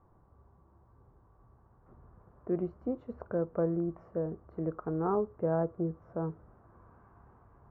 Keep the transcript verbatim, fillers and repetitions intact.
туристическая полиция телеканал пятница